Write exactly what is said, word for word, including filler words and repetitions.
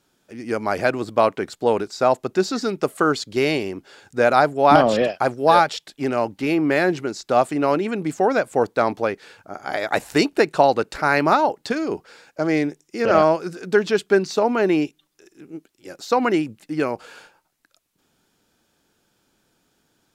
you know, my head was about to explode itself. But this isn't the first game that I've watched. Oh, yeah. I've watched, yeah. you know, game management stuff, you know, and even before that fourth down play, I, I think they called a timeout too. I mean, you yeah. know, there's just been so many, so many, you know,